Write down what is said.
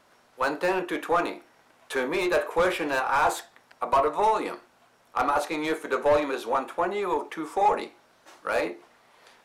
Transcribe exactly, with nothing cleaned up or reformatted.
one ten to twenty. To me, that question asks about a volume. I'm asking you if the volume is one twenty or two forty, right?